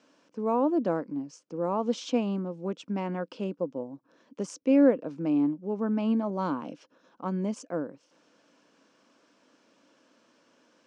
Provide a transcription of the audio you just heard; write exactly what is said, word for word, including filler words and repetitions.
Through all the darkness, through all the shame of which men are capable, the spirit of man will remain alive on this earth.